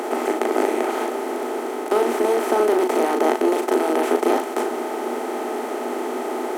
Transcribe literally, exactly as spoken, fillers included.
Ulf Nilsson debuterade nittonhundrasjuttioett.